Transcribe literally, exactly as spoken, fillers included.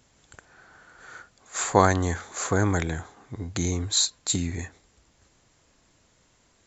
фанни фэмили геймс тиви